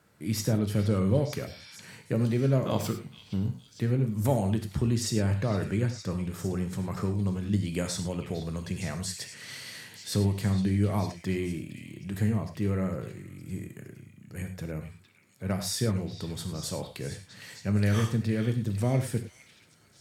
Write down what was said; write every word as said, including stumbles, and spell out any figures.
istället för att övervaka. Ja, men det är väl, ja, för, mm. det är väl vanligt polisiärt arbete. Om du får information om en liga som håller på med någonting hemskt, så kan du ju alltid du kan ju alltid göra, vad heter det, razzia mot dem och sådana saker. Ja, men jag vet inte, jag vet inte varför